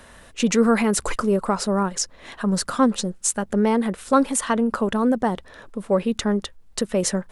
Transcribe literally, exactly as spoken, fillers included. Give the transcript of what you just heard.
She drew her hands quickly across her eyes, and was conscious that the man had flung his hat and coat on the bed before he turned to face her.